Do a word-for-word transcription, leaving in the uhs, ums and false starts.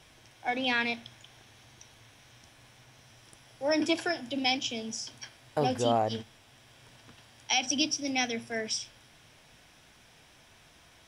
Already on it. We're in different dimensions. Oh, no God. T V. I have to get to the nether first.